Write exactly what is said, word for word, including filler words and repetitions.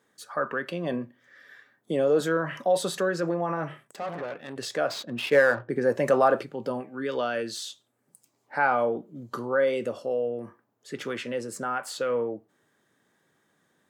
It's heartbreaking. And, you know, those are also stories that we want to talk about and discuss and share, because I think a lot of people don't realize how gray the whole situation is. It's not so